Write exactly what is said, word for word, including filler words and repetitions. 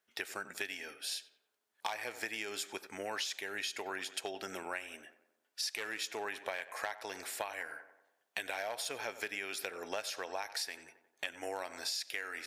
different videos. I have videos with more scary stories told in the rain, scary stories by a crackling fire, and I also have videos that are less relaxing and more on the scary